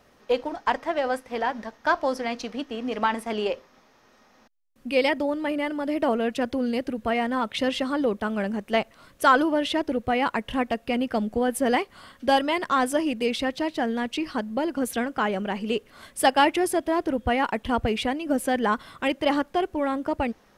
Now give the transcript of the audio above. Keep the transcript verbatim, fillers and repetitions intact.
एकूण अर्थव्यवस्थेला धक्का पोहोचण्याची भीती निर्माण झाली आहे। गेल्या दोन महिन्यांमध्ये डॉलरच्या तुलनेत रुपयानं अक्षरशः लोटांगण घातलंय। चालू वर्षात रुपया अठरा टक्क्यांनी कमकुवत झालाय। दरम्यान आजही देशाच्या चलनाची हतबल घसरण कायम राहिली। सकाळच्या सत्रात रुपया अठरा पैशांनी घसरला आणि त्र्याहत्तर पूर्णांक